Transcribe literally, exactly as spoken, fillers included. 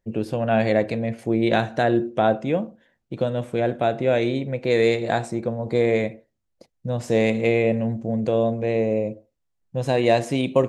Incluso una vez era que me fui hasta el patio y cuando fui al patio ahí me quedé así como que, no sé, en un punto donde no sabía si por